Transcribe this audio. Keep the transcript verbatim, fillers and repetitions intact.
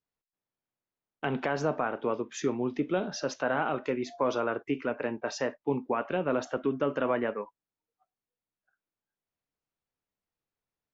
En cas de part o adopció múltiple, s'estarà el que disposa l'article trenta-set punt quatre de l'Estatut del Treballador.